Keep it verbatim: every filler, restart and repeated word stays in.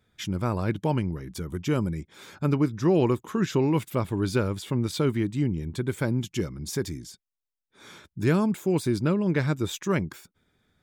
of Allied bombing raids over Germany and the withdrawal of crucial Luftwaffe reserves from the Soviet Union to defend German cities. The armed forces no longer had the strength